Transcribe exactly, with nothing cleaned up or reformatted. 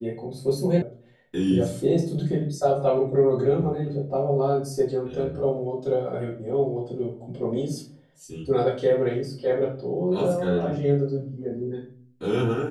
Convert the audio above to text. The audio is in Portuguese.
E é como se fosse um rei. Ele já Isso. fez tudo que ele precisava, estava no cronograma, né? Ele já estava lá se adiantando É, para uma outra reunião, um outro compromisso. Do sim. nada quebra isso, quebra toda Nossa, cara. a agenda do dia ali, né? Aham.